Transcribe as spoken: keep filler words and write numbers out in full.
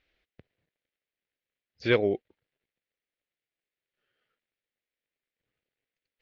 Zéro.